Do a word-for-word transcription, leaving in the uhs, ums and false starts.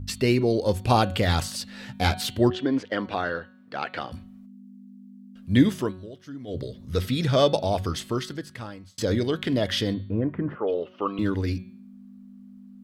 stable of podcasts at sportsmans empire dot com. New from Moultrie Mobile, the Feed Hub offers first-of-its-kind cellular connection and control for nearly